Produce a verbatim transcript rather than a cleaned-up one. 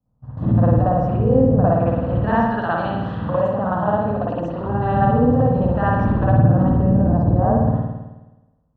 para que el tránsito también pueda ser más rápido, para que se cubra la ruta y el tránsito rápidamente dentro de la ciudad